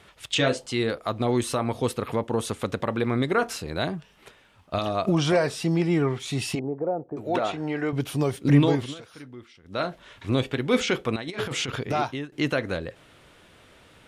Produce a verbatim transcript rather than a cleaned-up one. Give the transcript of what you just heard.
в части одного из самых острых вопросов, это проблема миграции, да? Уже ассимилировавшиеся мигранты да. очень не любят вновь прибывших. Но вновь прибывших, да? Вновь прибывших, понаехавших да. и, и, и так далее.